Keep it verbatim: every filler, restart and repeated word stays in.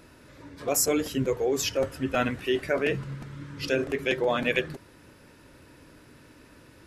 Was soll ich in der Großstadt mit einem Pkw? Stellte Gregor eine Rhetorische